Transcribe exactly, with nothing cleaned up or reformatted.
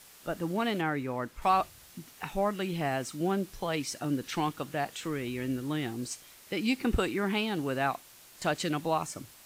but the one in our yard pro hardly has one place on the trunk of that tree or in the limbs that you can put your hand without touching a blossom.